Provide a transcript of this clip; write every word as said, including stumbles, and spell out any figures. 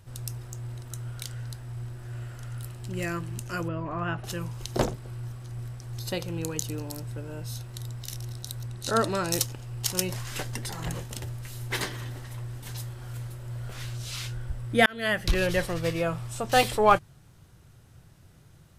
Yeah, I will. I'll have to. It's taking me way too long for this. Or it might. Let me check the time. Yeah, I'm gonna have to do a different video. So thanks for watching.